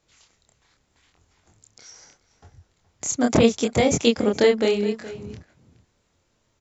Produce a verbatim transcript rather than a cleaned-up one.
смотреть китайский крутой боевик